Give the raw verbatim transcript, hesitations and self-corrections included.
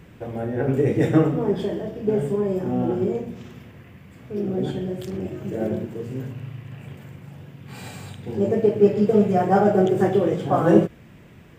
हमारे हम ले गए माशाल्लाह कितने सोने हमारे माशाल्लाह सोने ये तो टेपे की तो ज्यादा बदन के साथ जोड़े छपा